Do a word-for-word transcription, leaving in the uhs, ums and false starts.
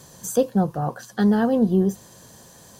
Signal box are now in use